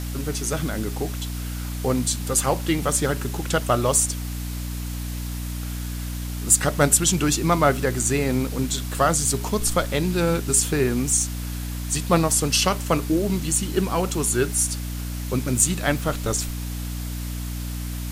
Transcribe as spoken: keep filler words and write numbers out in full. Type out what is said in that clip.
irgendwelche Sachen angeguckt. Und das Hauptding, was sie halt geguckt hat, war Lost. Das hat man zwischendurch immer mal wieder gesehen. Und quasi so kurz vor Ende des Films sieht man noch so einen Shot von oben, wie sie im Auto sitzt. Und man sieht einfach das